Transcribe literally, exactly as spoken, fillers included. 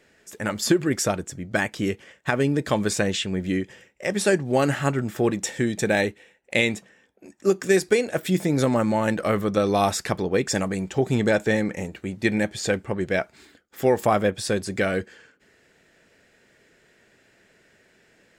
And I'm super excited to be back here having the conversation with you. Episode one hundred forty-two today. And look, there's been a few things on my mind over the last couple of weeks, and I've been talking about them, and we did an episode probably about four or five episodes ago